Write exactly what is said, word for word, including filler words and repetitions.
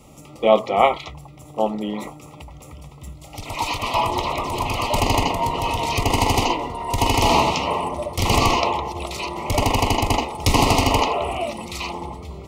Ja, daar. Van die...